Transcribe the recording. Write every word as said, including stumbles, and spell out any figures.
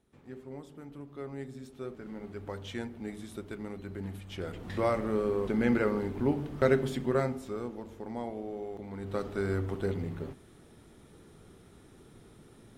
E frumos pentru că nu există termenul de pacient, nu există termenul de beneficiar. Doar de membri ai unui club care cu siguranță vor forma o comunitate puternică.